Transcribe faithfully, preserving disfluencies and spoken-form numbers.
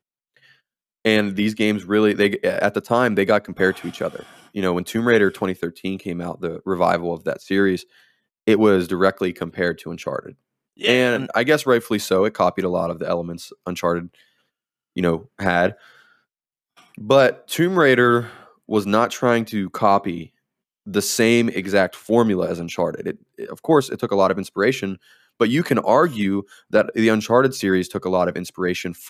And these games really, they at the time, they got compared to each other. You know, when Tomb Raider twenty thirteen came out, the revival of that series, it was directly compared to Uncharted. Yeah. And I guess rightfully so. It copied a lot of the elements Uncharted, you know, had. But Tomb Raider was not trying to copy the same exact formula as Uncharted. It, it, of course, it took a lot of inspiration, but you can argue that the Uncharted series took a lot of inspiration